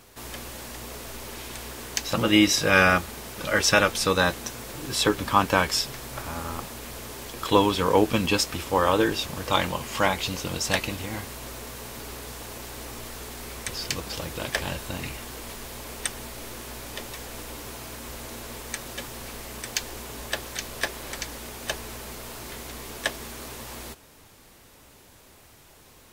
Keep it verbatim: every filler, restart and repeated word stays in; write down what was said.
Some of these uh, are set up so that certain contacts uh, close or open just before others. We're talking about fractions of a second here. This looks like that kind of thing.